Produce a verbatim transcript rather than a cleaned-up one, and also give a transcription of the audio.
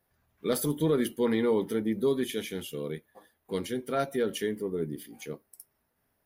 La struttura dispone inoltre di dodici ascensori, concentrati al centro dell'edificio.